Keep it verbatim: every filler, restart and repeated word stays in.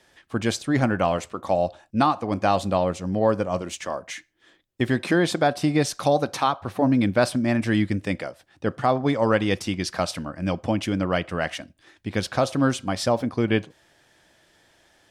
for just three hundred dollars per call, not the one thousand dollars or more that others charge. If you're curious about Tegas, call the top performing investment manager you can think of. They're probably already a Tegas customer, and they'll point you in the right direction. Because customers, myself included,